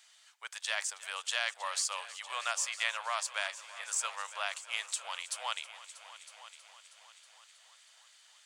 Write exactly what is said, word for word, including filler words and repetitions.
with the Jacksonville Jaguars, so you will not see Daniel Ross back in the silver and black in twenty twenty.